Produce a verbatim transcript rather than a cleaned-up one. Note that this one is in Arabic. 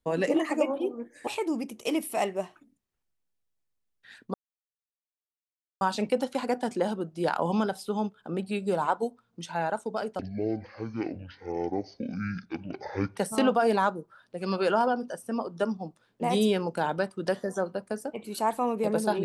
ولا ايه الحاجات الحاجات دي برضه؟ بتتوحد وبتتقلب في قلبها. ما عشان كده في حاجات هتلاقيها بتضيع، او هم نفسهم اما يجي يجوا يلعبوا مش هيعرفوا بقى الله حاجة مش هيعرفوا ايه هيكسلوا اه، بقى يلعبوا. لكن ما بيلاقوها بقى متقسمة قدامهم، لا انت دي مكعبات وده كذا وده كذا، انت مش عارفه هما هيبقى بيعملوا سهل ايه.